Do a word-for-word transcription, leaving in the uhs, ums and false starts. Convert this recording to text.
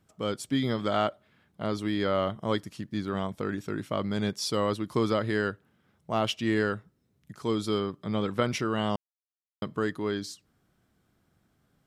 But speaking of that, as we, uh, I like to keep these around thirty, thirty-five minutes. So as we close out here, last year, you close a, another venture round at Breakaways.